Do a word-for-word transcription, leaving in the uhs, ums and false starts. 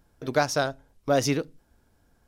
a tu casa, va a decir,